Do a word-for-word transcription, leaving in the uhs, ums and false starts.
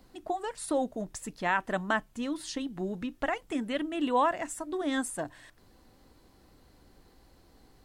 e conversou com o psiquiatra Matheus Sheibub para entender melhor essa doença.